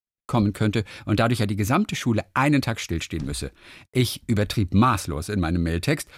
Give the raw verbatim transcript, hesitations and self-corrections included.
kommen könnte und dadurch ja die gesamte Schule einen Tag stillstehen müsse. Ich übertrieb maßlos in meinem Mailtext